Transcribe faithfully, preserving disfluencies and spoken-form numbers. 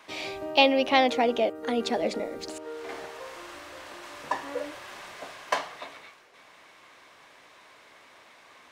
And we kind of try to get on each other's nerves.